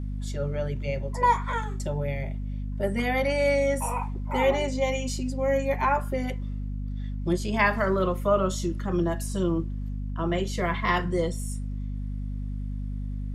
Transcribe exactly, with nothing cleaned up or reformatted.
she'll really be able to, to wear it. But there it is. There it is, Yeti. She's wearing your outfit. When she have her little photo shoot coming up soon, I'll make sure I have this